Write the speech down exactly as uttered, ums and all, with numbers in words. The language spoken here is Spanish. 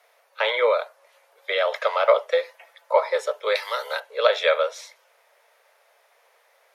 Ainhoa, ve al camarote, coges a tu hermana y la llevas.